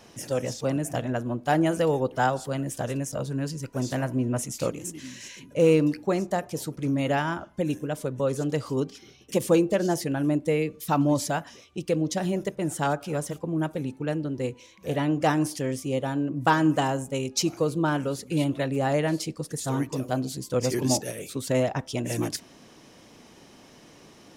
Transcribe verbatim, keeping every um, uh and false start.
historias. Pueden estar en las montañas de Bogotá o pueden estar en Estados Unidos y se cuentan las mismas historias. Eh, cuenta que su primera película fue Boys on the Hood, que fue internacionalmente famosa y que mucha gente pensaba que iba a ser como una película en donde eran gangsters y eran bandas de chicos malos y en realidad eran chicos que estaban contando sus historias como sucede aquí en Smash.